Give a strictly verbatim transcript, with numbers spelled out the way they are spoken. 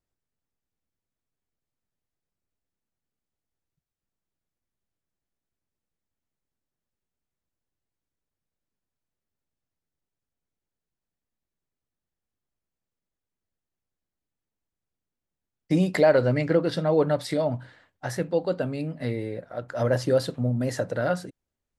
Sí, claro, también creo que es una buena opción. Hace poco también, eh, ha- habrá sido hace como un mes atrás,